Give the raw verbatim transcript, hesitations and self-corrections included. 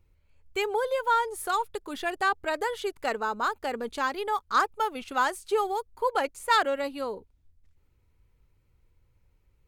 તે મૂલ્યવાન સોફ્ટ કુશળતા પ્રદર્શિત કરવામાં કર્મચારીનો આત્મવિશ્વાસ જોવો ખૂબ જ સારો રહ્યો.